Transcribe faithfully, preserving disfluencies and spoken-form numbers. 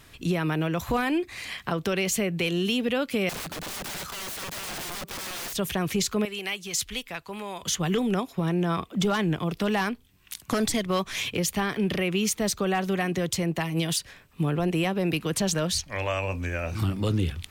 y a Manolo Juan, autores del libro que Francisco Medina, y explica cómo su alumno, Juan Joan Ortolà, conservó esta revista escolar durante ochenta años. Molt bon dia, benvinguts els dos. Hola, bon dia. Bon dia.